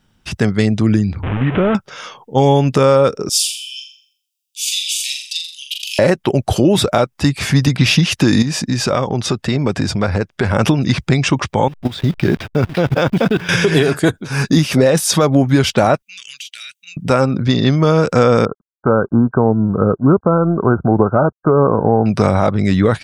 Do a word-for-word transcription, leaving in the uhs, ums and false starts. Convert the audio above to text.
den Wendolin Huber und äh, und großartig wie die Geschichte ist, ist auch unser Thema, das wir heute behandeln. Ich bin schon gespannt, wo es hingeht. Ich weiß zwar, wo wir starten und starten dann wie immer äh, der Egon äh, Urban als Moderator und der Habinger Joachim